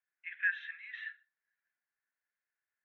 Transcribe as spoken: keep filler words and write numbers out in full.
Ifassen-is